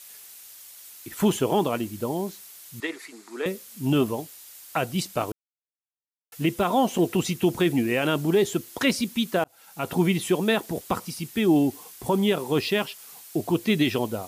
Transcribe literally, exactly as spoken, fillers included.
Il faut se rendre à l'évidence, Delphine Boulet, neuf ans, a disparu. Les parents sont aussitôt prévenus et Alain Boulet se précipite à, à Trouville-sur-Mer pour participer aux premières recherches aux côtés des gendarmes.